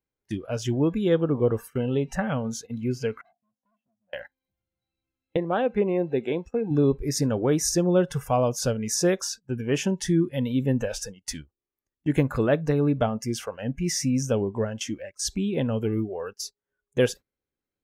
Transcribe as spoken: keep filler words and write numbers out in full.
do, as you will be able to go to friendly towns and use their there. In my opinion, the gameplay loop is in a way similar to Fallout seventy-six, The Division two, and even Destiny two. You can collect daily bounties from N P Cs that will grant you X P and other rewards. There's